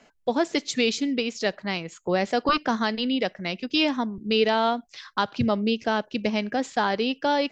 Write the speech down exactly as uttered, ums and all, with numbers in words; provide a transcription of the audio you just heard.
बहुत situation based रखना है इसको, ऐसा कोई कहानी नहीं रखना है, क्योंकि ये हम मेरा, आपकी मम्मी का, आपकी बहन का, सारे का एक